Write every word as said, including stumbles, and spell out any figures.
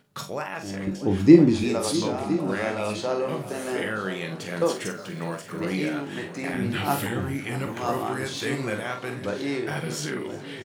עובדים בשביל הרשע, אבל הרשע לא נותן להם. Very intense trip to North Korea and a very inappropriate thing that happened at a zoo.